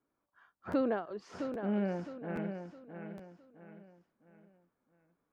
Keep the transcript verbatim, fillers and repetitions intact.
Who knows? Who knows? Mm, Who knows? Mm, Who knows? Mm, mm.